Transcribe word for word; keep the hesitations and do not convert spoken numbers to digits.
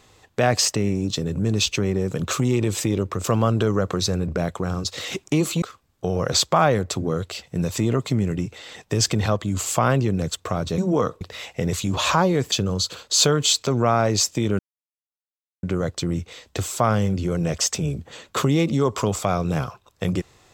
backstage and administrative and creative theater from underrepresented backgrounds. If you or aspire to work in the theater community, this can help you find your next project. You work, and if you hire professionals, search the Rise Theater directory to find your next team. Create your profile now and get